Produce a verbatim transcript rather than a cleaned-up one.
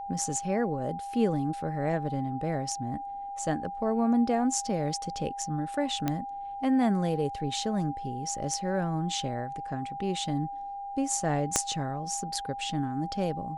Missus Harewood, feeling for her evident embarrassment, sent the poor woman downstairs to take some refreshment, and then laid a three-shilling piece as her own share of the contribution, besides Charles's subscription on the table.